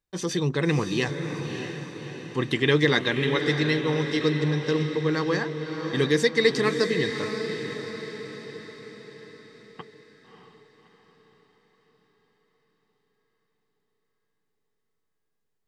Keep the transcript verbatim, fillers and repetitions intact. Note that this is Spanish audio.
Es así con carne molida. Porque creo que la carne igual te tiene como que condimentar un poco la weá. Y lo que sé es que le echan harta pimienta.